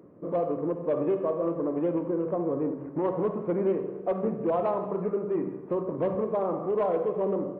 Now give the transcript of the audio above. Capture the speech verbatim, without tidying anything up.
विजय रूपेण संघ मोह समस्त शरीरे अग्नि ज्वालां प्रज्वलन्ति सर्वत्र भस्मतां पूरा एतस्वनं